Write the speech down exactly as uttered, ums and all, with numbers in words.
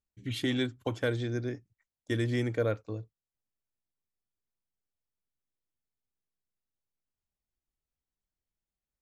Bir şeyleri pokercileri geleceğini kararttılar.